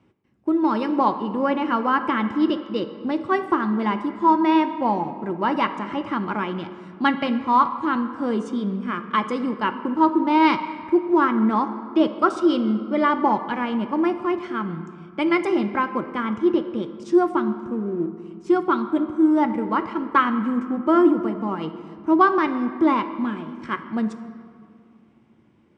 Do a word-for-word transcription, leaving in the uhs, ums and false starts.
คุณหมอยังบอกอีกด้วยนะคะว่าการที่เด็กๆไม่ค่อยฟังเวลาที่พ่อแม่บอกหรือว่าอยากจะให้ทำอะไรเนี่ยมันเป็นเพราะความเคยชินค่ะอาจจะอยู่กับคุณพ่อคุณแม่ทุกวันเนาะเด็กก็ชินเวลาบอกอะไรเนี่ยก็ไม่ค่อยทำดังนั้นจะเห็นปรากฏการณ์ที่เด็กๆเชื่อฟังครูเชื่อฟังเพื่อนๆหรือว่าทำตามยูทูบเบอร์อยู่บ่อยๆเพราะว่ามันแปลกใหม่ค่ะมัน